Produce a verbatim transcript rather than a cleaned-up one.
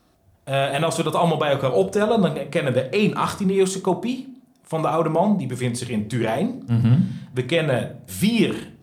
Uh, en als we dat allemaal bij elkaar optellen, dan kennen we één achttiende-eeuwse kopie van de oude man. Die bevindt zich in Turijn. Mm-hmm. We kennen vier